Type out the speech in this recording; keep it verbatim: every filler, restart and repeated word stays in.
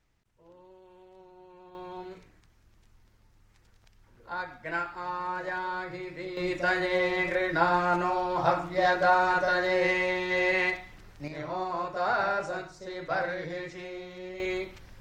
अग्नायाहिधीतये गृणानो हव्यदातये निहोता सत्सि बर्हिषि